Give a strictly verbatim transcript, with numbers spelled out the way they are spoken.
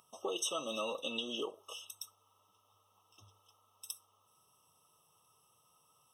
Parkway Terminal in New York.